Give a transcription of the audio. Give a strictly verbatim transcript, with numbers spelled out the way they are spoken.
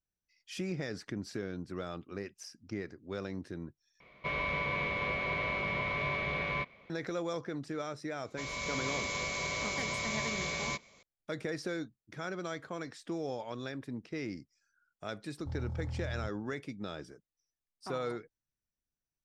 She has concerns around Let's Get Wellington. Nicola, welcome to R C R. Thanks for coming on. Well, thanks for having me, Paul. Okay, so kind of an iconic store on Lambton Quay. I've just looked at a picture and I recognize it. So oh.